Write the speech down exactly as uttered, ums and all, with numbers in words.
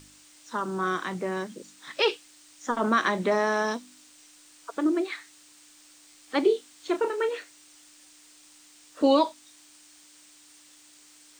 sama ada eh sama ada apa namanya tadi siapa namanya Hulk